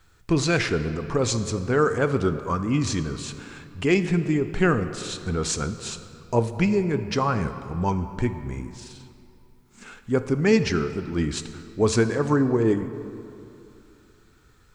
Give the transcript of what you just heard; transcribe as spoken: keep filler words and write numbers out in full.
Possession in the presence of their evident uneasiness gave him the appearance, in a sense, of being a giant among pygmies. Yet the Major, at least, was in every way